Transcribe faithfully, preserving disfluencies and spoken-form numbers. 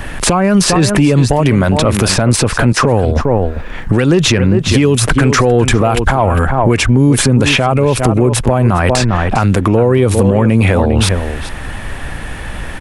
Science, Science is the embodiment, is the embodiment of the sense of control. control. Religion, Religion yields the control to that power, power which moves which in the shadow of the woods by night and the glory of the morning hills.